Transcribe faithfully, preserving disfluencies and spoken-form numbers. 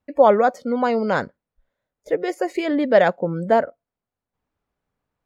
Tipul a luat numai un an. Trebuie să fie liber acum, dar...